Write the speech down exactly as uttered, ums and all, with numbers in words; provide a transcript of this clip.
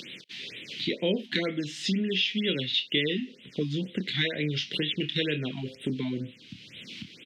Die Aufgabe ist ziemlich schwierig, gell? Versuchte Kai ein Gespräch mit Helena aufzubauen.